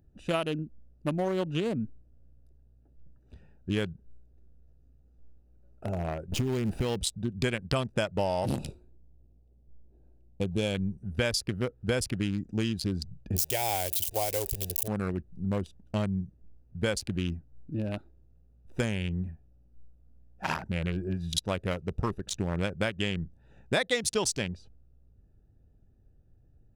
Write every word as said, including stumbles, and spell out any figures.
shot in Memorial Gym. You had uh, Julian Phillips d- didn't dunk that ball. And then Vescovi, Vescovi leaves his, his guy just wide open in the corner with the most un-Vescovi yeah. thing. Ah, man, it, it's just like a, the perfect storm. That that game, that game still stings.